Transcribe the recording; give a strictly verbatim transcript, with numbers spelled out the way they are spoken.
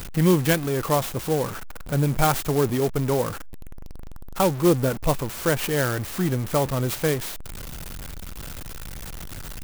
He moved gently across the floor, and then passed toward the open door. How good that puff of fresh air and freedom felt on his face!